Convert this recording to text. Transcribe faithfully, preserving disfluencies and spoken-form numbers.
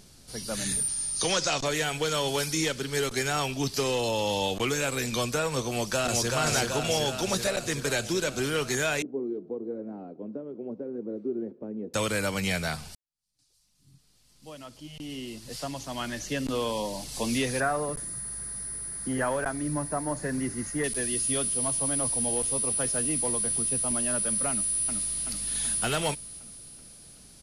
Exactamente. ¿Cómo estás, Fabián? Bueno, buen día, primero que nada, un gusto volver a reencontrarnos como cada como semana. Cada, ¿Cómo, cada ¿Cómo está la temperatura, primero que nada, ahí por, por Granada? Contame cómo está la temperatura en España a esta hora de la mañana. Bueno, aquí estamos amaneciendo con diez grados y ahora mismo estamos en diecisiete, dieciocho, más o menos como vosotros estáis allí, por lo que escuché esta mañana temprano. Ah, no, ah, no. Andamos...